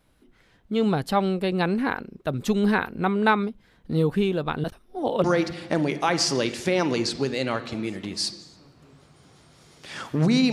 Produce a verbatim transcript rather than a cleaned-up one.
Nhưng mà trong cái ngắn hạn, tầm trung hạn, năm năm ấy, nhiều khi là bạn là hộ. And we isolate families within our communities. We